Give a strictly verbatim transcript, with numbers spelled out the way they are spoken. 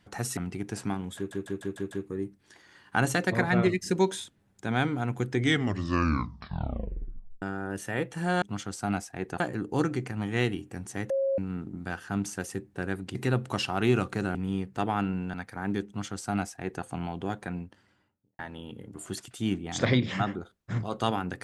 تحس لما تيجي تسمع الموسيقى الموسيقى دي. انا ساعتها كان اه عندي فعلا. اكس بوكس، تمام، انا كنت جيمر زيك. آه، ساعتها اتناشر سنة، ساعتها الأورج كان غالي، كان ساعتها بخمسة ستة آلاف جنيه كده بقشعريرة كده يعني. طبعا أنا كان عندي اتناشر سنة ساعتها، فالموضوع كان يعني بفلوس كتير يعني، مستحيل. مبلغ. اه طبعا ده